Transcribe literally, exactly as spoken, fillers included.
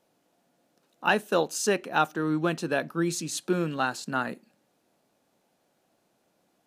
I felt sick after we went to that greasy spoon last night.